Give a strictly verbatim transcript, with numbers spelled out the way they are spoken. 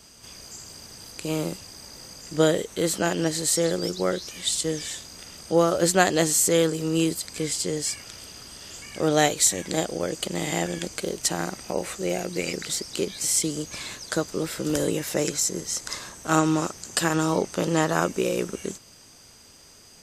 Can, but it's not necessarily work. It's just, well, it's not necessarily music. It's just relaxing, networking, and having a good time. Hopefully I'll be able to get to see a couple of familiar faces. I'm uh, kind of hoping that I'll be able to